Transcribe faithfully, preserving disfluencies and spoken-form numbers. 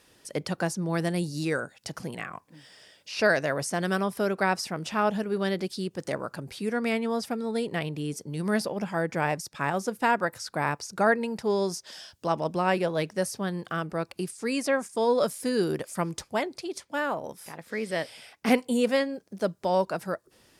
It took us more than a year to clean out. Sure, there were sentimental photographs from childhood we wanted to keep, but there were computer manuals from the late nineties, numerous old hard drives, piles of fabric scraps, gardening tools, blah, blah, blah. You'll like this one, um, Brooke. A freezer full of food from twenty twelve. Gotta freeze it. And even the bulk of her